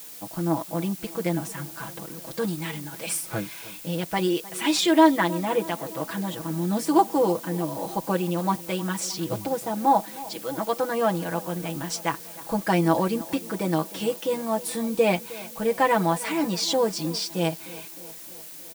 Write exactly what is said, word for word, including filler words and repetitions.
このオリンピックでの参加ということになるのです、はい、えー、やっぱり最終ランナーになれたことを彼女がものすごくあの誇りに思っていますし、お父さんも自分のことのように喜んでいました。今回のオリンピックでの経験を積んで、これからもさらに精進して